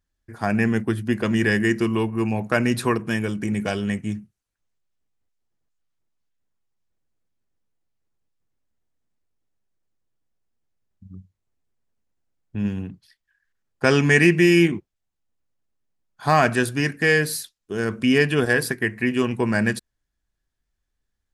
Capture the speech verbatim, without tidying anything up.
खाने में कुछ भी कमी रह गई तो लोग मौका नहीं छोड़ते हैं गलती निकालने की। हम्म। कल मेरी भी। हाँ, जसबीर के पीए जो है, सेक्रेटरी जो उनको मैनेज